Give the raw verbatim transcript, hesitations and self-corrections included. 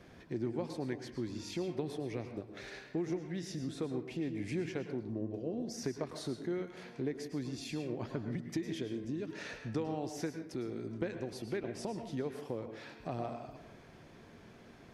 et de voir son exposition dans son jardin. Aujourd'hui, si nous sommes au pied du vieux château de Montbron, c'est parce que l'exposition a muté, j'allais dire, dans, cette, dans ce bel ensemble qui offre à